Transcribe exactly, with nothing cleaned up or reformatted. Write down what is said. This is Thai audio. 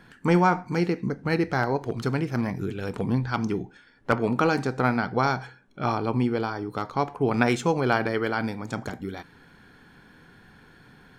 ไม่ว่าไม่ได้ไม่ได้แปลว่าผมจะไม่ได้ทำอย่างอื่นเลยผมยังทำอยู่แต่ผมก็เลยจะตระหนักว่า เอ่อ เรามีเวลาอยู่กับครอบครัวในช่วงเวลาใดเวลาหนึ่งมันจำกัดอยู่แหละ